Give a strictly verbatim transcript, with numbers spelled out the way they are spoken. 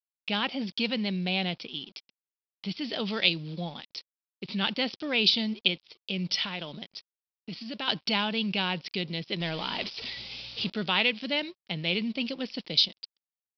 God has given them manna to eat. This is over a want. It's not desperation, it's entitlement. This is about doubting God's goodness in their lives. He provided for them, and they didn't think it was sufficient.